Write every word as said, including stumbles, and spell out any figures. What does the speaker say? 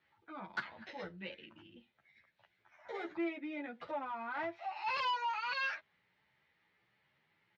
Oh, poor baby. Poor baby in a cough.